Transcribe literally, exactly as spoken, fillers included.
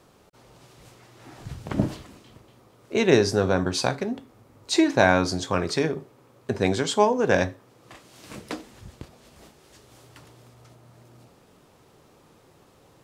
It is November second, two thousand twenty-two, and things are swole today.